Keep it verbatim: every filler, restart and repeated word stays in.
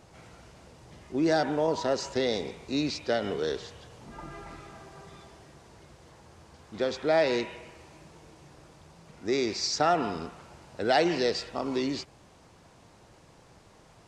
We have no such thing, East and West. Just like the sun rises from the east,